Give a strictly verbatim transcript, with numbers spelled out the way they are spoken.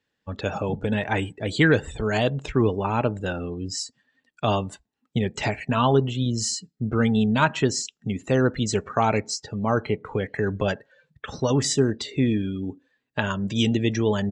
to hope. And I, I, I hear a thread through a lot of those of, you know, technologies bringing not just new therapies or products to market quicker, but closer to um, the individual end